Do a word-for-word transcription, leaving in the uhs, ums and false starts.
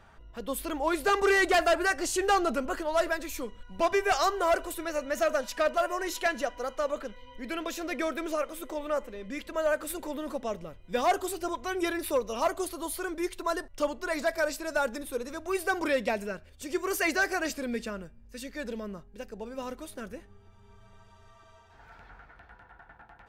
Ha dostlarım, o yüzden buraya geldiler. Bir dakika, şimdi anladım. Bakın, olay bence şu. Bobby ve Anna Harkus'u mezar, mezardan çıkardılar ve ona işkence yaptılar. Hatta bakın, videonun başında gördüğümüz Harkus'un kolunu hatırlayın. Büyük ihtimalle Harkus'un kolunu kopardılar. Ve Harkus'a tabutların yerini sordular. Harkus da dostlarım büyük ihtimalle tabutları ejder kardeşlere verdiğini söyledi ve bu yüzden buraya geldiler. Çünkü burası ejder kardeşlerin mekanı. Teşekkür ederim Anna. Bir dakika, Bobby ve Harkus nerede?